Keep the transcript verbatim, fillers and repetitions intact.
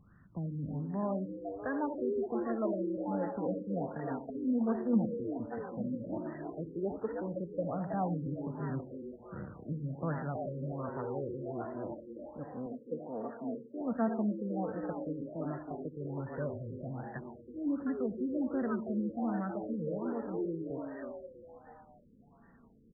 tai niin voi. Tämä on sitten sellainen, että jos mietitään, niin voi siinäkin sitten. Että joskus kun sitten on käynyt ihan toisella puolella maapalloa joku kokous, niin silloin saattamisen jotakin kolmasta tekemään seuraamassa. Niin, mutta mä tuon hyvin terveistä, niin sanomaan, että ei ole jotain.